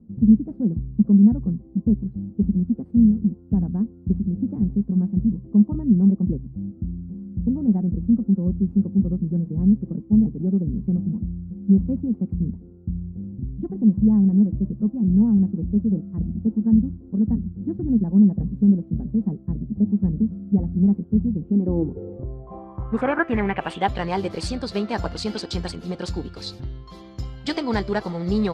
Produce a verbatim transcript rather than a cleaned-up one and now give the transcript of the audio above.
significa suelo, y combinado con Pecus, que significa simio, y Kadabá, que significa ancestro más antiguo, conforman mi nombre completo. Tengo una edad entre cinco punto ocho y cinco punto dos millones de años que corresponde al periodo del Mioceno final. Mi especie está extinta. Yo pertenecía a una nueva especie propia y no a una subespecie del Ardipithecus ramidus, por lo tanto, yo soy un eslabón en la transición de los chimpancés al Ardipithecus ramidus y a las primeras especies del género Homo. Mi cerebro tiene una capacidad craneal de trescientos veinte a cuatrocientos ochenta centímetros cúbicos. Yo tengo una altura como un niño,